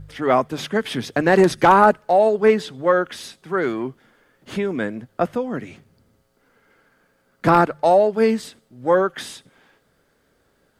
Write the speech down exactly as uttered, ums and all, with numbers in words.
throughout the Scriptures, and that is God always works through human authority. God always works